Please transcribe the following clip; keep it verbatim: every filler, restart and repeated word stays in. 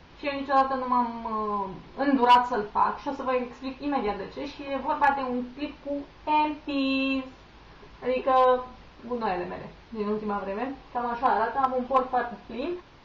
și eu niciodată nu m-am uh, îndurat să-l fac și o să vă explic imediat de ce. Și e vorba de un clip cu M Ps, adică gunoaiele mele din ultima vreme. Cam așa arată, am un port foarte plin.